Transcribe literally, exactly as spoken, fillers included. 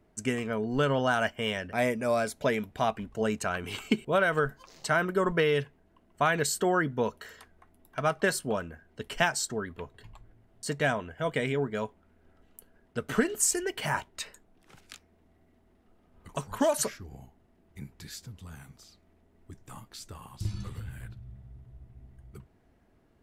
It's getting a little out of hand. I didn't know I was playing Poppy Playtime. Whatever. Time to go to bed. Find a storybook. How about this one? The cat storybook. Sit down. Okay, here we go. The Prince and the Cat. Across, Across the shore, in distant lands, with dark stars overhead.